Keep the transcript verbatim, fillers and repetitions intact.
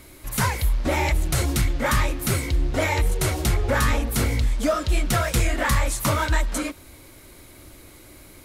Left, right, left, right. Yonke into iRight.